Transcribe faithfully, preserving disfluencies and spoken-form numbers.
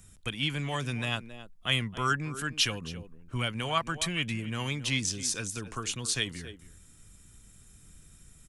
But even more than that, I am burdened for children who have no opportunity of knowing Jesus as their personal Savior.